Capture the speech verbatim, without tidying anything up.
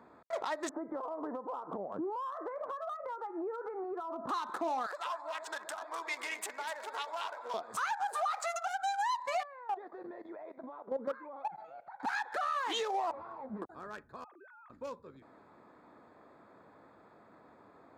I just think you're hungry for popcorn. Marvin, how do I know that you didn't eat all the popcorn? Because I was watching a dumb movie and getting tinnitus and how loud it was. I was watching the movie with you! Just admit you ate the popcorn because you were hungry. Eat the popcorn! You were hungry! All right, calm down, both of you.